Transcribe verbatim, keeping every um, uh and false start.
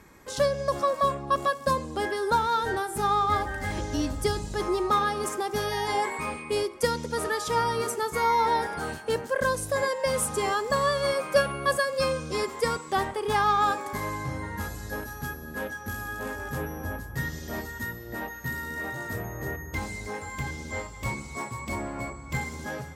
Вершину холма, а потом повела назад. Идет, поднимаясь наверх, идет, возвращаясь назад. И просто на месте она идет, а за ней идет отряд.